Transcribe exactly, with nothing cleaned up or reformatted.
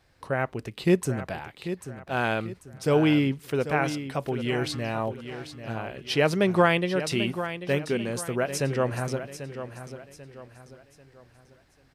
crap with the kids crap in the back. The kids in the back. Um, Zoe, for the Zoe, past couple the years, past now, couple years now, uh, she hasn't been grinding she her teeth. Grinding Thank her goodness. Teeth. The Rett syndrome hasn't.